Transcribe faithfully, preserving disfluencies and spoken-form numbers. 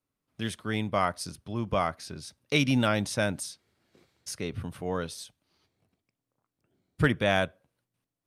There's green boxes, blue boxes, eighty-nine cents. Escape from Forest. Pretty bad.